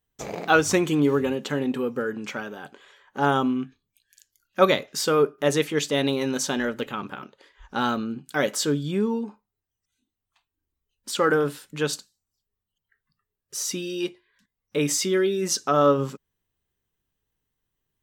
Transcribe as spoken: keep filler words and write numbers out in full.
I was thinking you were going to turn into a bird and try that. Um, okay, so as if you're standing in the center of the compound. Um, all right, so you sort of just see a series of